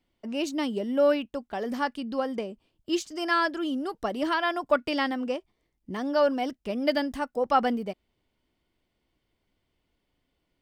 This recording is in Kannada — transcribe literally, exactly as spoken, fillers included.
ಲಗೇಜ್‌ನ ಎಲ್ಲೋ ಇಟ್ಟು ಕಳ್ದ್‌ಹಾಕಿದ್ದೂ ಅಲ್ದೇ ಇಷ್ಟ್ ದಿನ ಆದ್ರೂ ಇನ್ನೂ ಪರಿಹಾರನೂ ಕೊಟ್ಟಿಲ್ಲ ನಮ್ಗೆ, ನಂಗವ್ರ್ ಮೇಲ್ ಕೆಂಡದಂಥ ಕೋಪ ಬಂದಿದೆ.